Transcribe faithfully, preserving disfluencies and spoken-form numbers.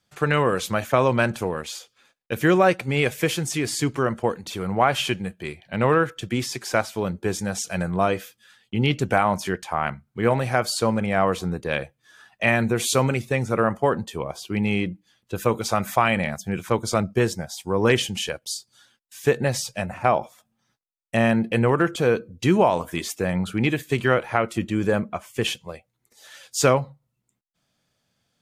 entrepreneurs, my fellow mentors, if you're like me, efficiency is super important to you, and why shouldn't it be? In order to be successful in business and in life, you need to balance your time. We only have so many hours in the day, and there's so many things that are important to us. We need to focus on finance. We need to focus on business, relationships, fitness, and health. And in order to do all of these things, we need to figure out how to do them efficiently. So